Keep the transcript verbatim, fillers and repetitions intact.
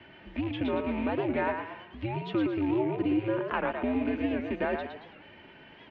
vinte e nove Maringá, vinte e oito Londrina, Arapongas e a cidade